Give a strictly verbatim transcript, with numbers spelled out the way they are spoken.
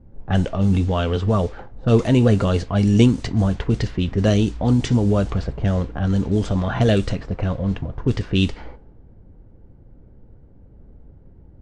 and only Wire as well. So anyway guys, I linked my Twitter feed today onto my WordPress account, and then also my Hello Text account onto my Twitter feed.